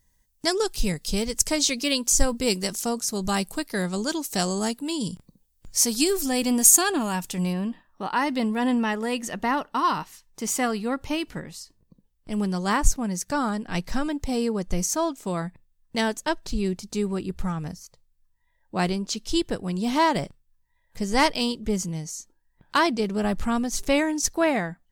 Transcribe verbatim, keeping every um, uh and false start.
Now look here, kid, it's 'cause you're getting so big that folks will buy quicker of a little fellow like me. So you've laid in the sun all afternoon while I've been running my legs about off to sell your papers. And when the last one is gone, I come and pay you what they sold for. Now it's up to you to do what you promised. Why didn't you keep it when you had it? 'Cause that ain't business. I did what I promised fair and square.